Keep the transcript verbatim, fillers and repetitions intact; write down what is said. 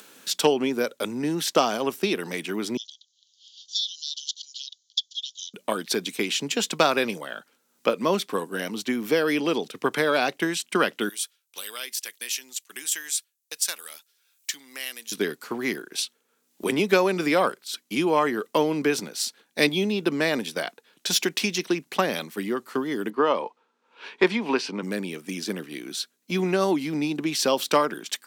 This told me that a new style of theater major was needed. Arts education just about anywhere, but most programs do very little to prepare actors, directors, playwrights, technicians, producers, et cetera to manage their careers. When you go into the arts, you are your own business, and you need to manage that to strategically plan for your career to grow. If you've listened to many of these interviews, you know you need to be self-starters to